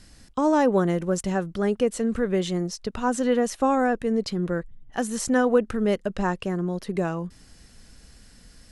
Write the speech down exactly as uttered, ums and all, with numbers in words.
All I wanted was to have blankets and provisions deposited as far up in the timber as the snow would permit a pack animal to go.